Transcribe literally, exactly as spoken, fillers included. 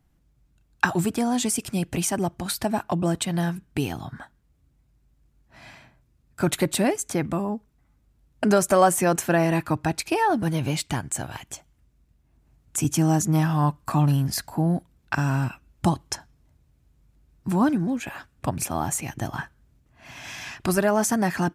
a uvidela, že si k nej prisadla postava oblečená v bielom. Kočka, čo je s tebou? Dostala si od frajera kopačky alebo nevieš tancovať? Cítila z neho kolínsku a pot. Vôň muža, pomyslela si Adela. Pozerala sa na chlapa